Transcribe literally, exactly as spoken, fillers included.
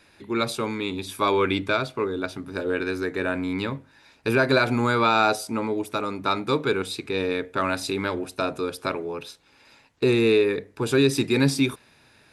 películas son mis favoritas porque las empecé a ver desde que era niño. Es verdad que las nuevas no me gustaron tanto, pero sí que, pero aún así me gusta todo Star Wars. Eh, pues oye, si tienes hijos